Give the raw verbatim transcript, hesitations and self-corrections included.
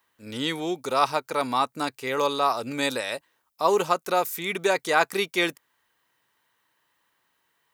ನೀವು ಗ್ರಾಹಕ್ರ ಮಾತ್ನ ಕೇಳೋಲ್ಲ ಅಂದ್ಮೇಲೆ ಅವ್ರ್ ಹತ್ರ ಫೀಡ್ಬ್ಯಾಕ್ ಯಾಕ್ರೀ ಕೇಳ್